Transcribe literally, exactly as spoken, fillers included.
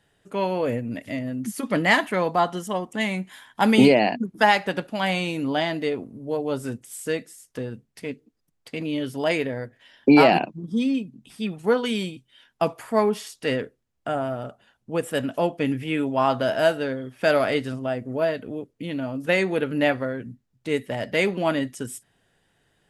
and and supernatural about this whole thing. I mean, yeah. the fact that the plane landed, what was it, six to ten, ten years later. Yeah. Um, he he really approached it uh, with an open view, while the other federal agents, like, what, you know, they would have never did that. They wanted to